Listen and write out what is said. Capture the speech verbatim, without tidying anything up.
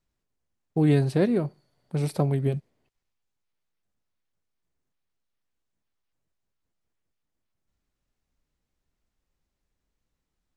Uy, ¿en serio? Eso está muy bien.